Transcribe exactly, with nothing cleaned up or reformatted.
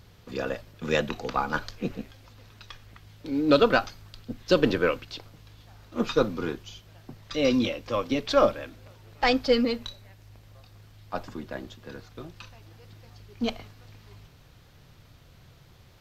wyedukowana. No dobra, co będziemy robić? Na przykład brydż. E, nie, to wieczorem. Tańczymy. A twój tańczy, Teresko? Nie.